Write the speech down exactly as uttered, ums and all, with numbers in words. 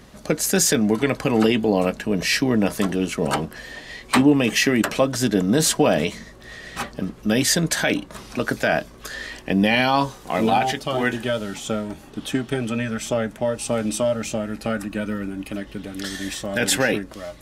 puts this in, we're going to put a label on it to ensure nothing goes wrong. He will make sure he plugs it in this way, and nice and tight. Look at that. And now our and logic all tied board together. So the two pins on either side, part side and solder side, are tied together and then connected down the other side. That's right.